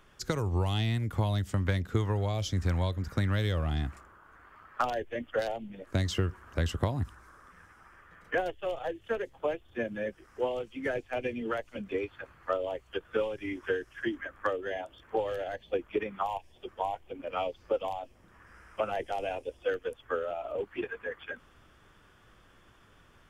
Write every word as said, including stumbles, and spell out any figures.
Let's go to Ryan calling from Vancouver, Washington. Welcome to Clean Radio, Ryan. Hi, thanks for having me. Thanks for thanks for calling. Yeah, so I just had a question. If, well, if you guys had any recommendations for like facilities or treatment programs for actually getting off Suboxone that I was put on when I got out of service for uh, opiate addiction.